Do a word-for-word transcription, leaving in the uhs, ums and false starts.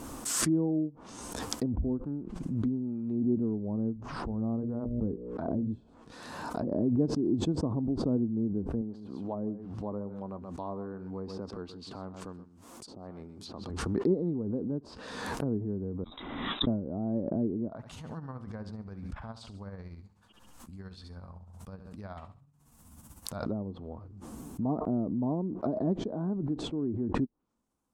feel important being needed or wanted for an autograph, but I just, I, I guess it's just a humble side of me that thinks, why would I want to bother and waste that person's time from signing something for me? Anyway, that, that's neither here nor there, but uh, I, I, I can't remember the guy's name, but he passed away years ago, but yeah. That that was one. My, uh, Mom, I, actually, I have a good story here, too.